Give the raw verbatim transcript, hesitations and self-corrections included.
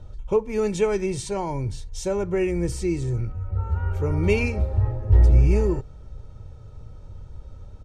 Hope you enjoy these songs celebrating the season. From me to you.